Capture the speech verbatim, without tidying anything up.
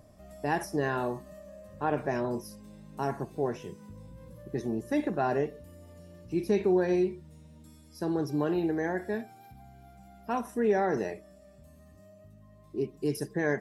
that's now out of balance, out of proportion. Because when you think about it, if you take away someone's money in America, how free are they? It, it's apparent